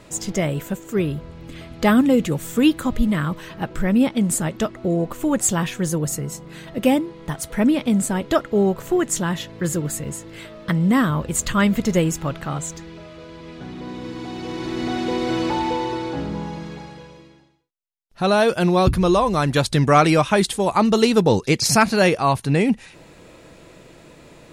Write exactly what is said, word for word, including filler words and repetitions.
today for free. Download your free copy now at premierinsight.org forward slash resources. Again, that's premierinsight.org forward slash resources. And now it's time for today's podcast. Hello and welcome along. I'm Justin Brierley, your host for Unbelievable. It's Saturday afternoon.